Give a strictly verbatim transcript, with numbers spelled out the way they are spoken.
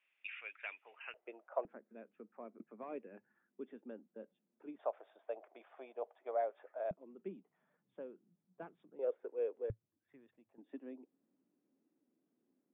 for example, has been contracted out to a private provider, which has meant that police officers then can be freed up to go out uh, on the beat. So that's something else that we're, we're seriously considering.